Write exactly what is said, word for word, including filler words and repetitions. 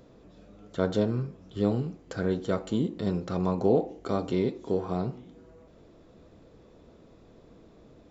Jajangmyeon Teriyaki and Tamago Kake Gohan